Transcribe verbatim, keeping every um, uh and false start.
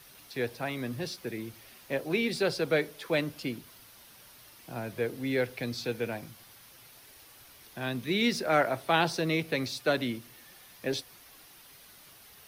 to a time in history, it leaves us about twenty uh, that we are considering. And these are a fascinating study. It's